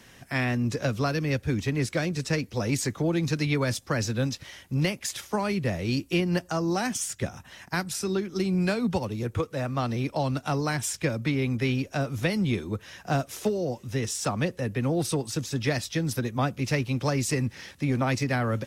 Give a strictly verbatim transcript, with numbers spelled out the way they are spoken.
and uh, Vladimir Putin is going to take place, according to the U S president, next Friday in Alaska. Absolutely nobody had put their money on Alaska being the uh, venue uh, for this summit. There'd been all sorts of suggestions that it might be taking place in the United Arab